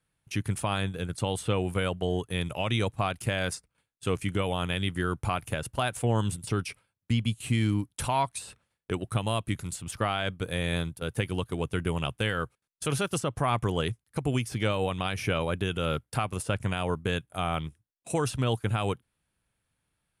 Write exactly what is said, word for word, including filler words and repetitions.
which you can find, and it's also available in audio podcast. So if you go on any of your podcast platforms and search B B Q Talks, it will come up. You can subscribe and uh, take a look at what they're doing out there. So to set this up properly, a couple weeks ago on my show, I did a top of the second hour bit on horse milk and how it